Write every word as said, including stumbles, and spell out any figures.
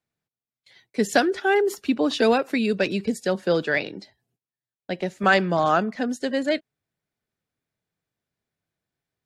Because sometimes people show up for you, but you can still feel drained. Like if my mom comes to visit,